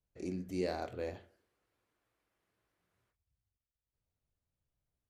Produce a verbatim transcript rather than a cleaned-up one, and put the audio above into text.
il D R.